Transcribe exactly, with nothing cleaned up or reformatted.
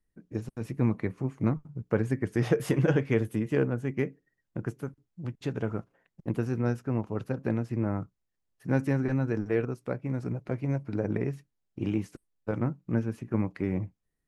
Es así como que, uf, ¿no? Parece que estoy haciendo ejercicio, no sé qué. Me cuesta mucho trabajo. Entonces no es como forzarte, ¿no? Sino, si no tienes ganas de leer dos páginas, una página, pues la lees y listo, ¿no? No es así como que